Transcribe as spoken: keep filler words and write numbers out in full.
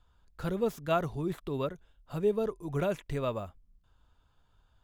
खर्वस गार होईस्तोवर हवेवर उघडाच ठेवावा.